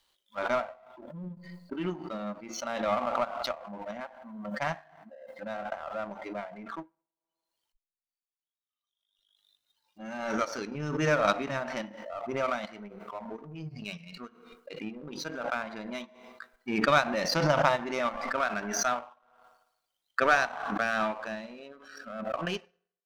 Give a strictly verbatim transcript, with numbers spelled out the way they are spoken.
Và các bạn cũng cứ lúc uh, cái slide đó mà các bạn chọn một bài hát khác để chúng ta tạo ra một cái bài liên khúc. À, giả sử như video ở video thì ở video này thì mình có bốn hình ảnh này thôi. Vậy tí nữa mình xuất ra file cho nhanh. Thì các bạn để xuất ra file video thì các bạn làm như sau. Các bạn vào cái uh, Public